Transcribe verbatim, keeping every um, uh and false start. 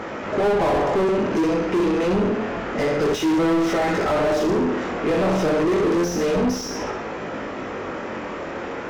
What about Kun Ling Ping Ming and Achiever Frank Arazu? You are not familiar with these names?